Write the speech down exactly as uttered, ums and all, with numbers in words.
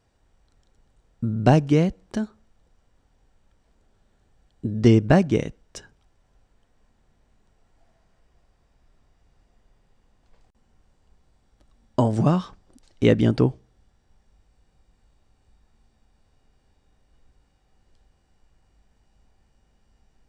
Baguette, des baguettes. Au revoir et à bientôt.